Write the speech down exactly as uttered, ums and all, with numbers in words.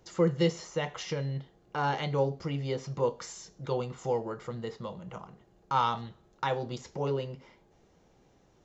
for this section uh, and all previous books going forward from this moment on. Um, I will be spoiling